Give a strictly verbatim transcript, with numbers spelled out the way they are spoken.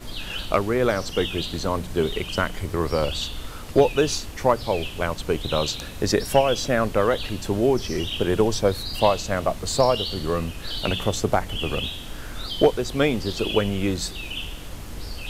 A rear loudspeaker is designed to do exactly the reverse. What this tripole loudspeaker does is it fires sound directly towards you, but it also fires sound up the side of the room and across the back of the room. What this means is that when you use